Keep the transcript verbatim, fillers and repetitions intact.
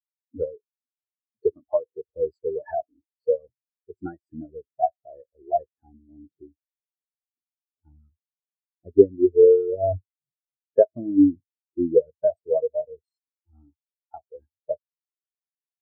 the different parts replaced or what have you. So it's nice to know that it's backed by a lifetime warranty. Uh, again, these are uh, definitely the uh, best water bottles uh, out there. Best